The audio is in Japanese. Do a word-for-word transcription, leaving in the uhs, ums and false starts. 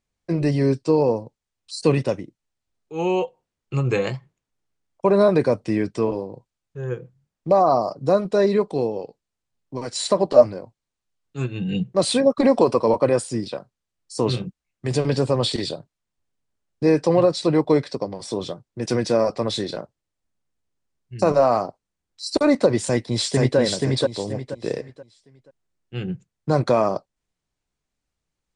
で言うと、一人旅。お、なんで？これなんでかっていうと、うん。まあ、団体旅行はしたことあるのよ。うんうんうん。まあ、修学旅行とか分かりやすいじゃん。そうじゃん。うん。めちゃめちゃ楽しいじゃん。で、友達と旅行行くとかもそうじゃん。めちゃめちゃ楽しいじゃん。うん。ただ、一人旅最近してみたいなってちょっと思ってて、うん。なんか、